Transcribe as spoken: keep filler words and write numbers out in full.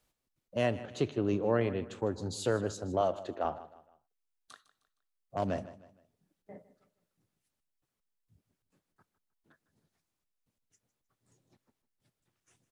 and particularly oriented towards in service and love to God. Amen.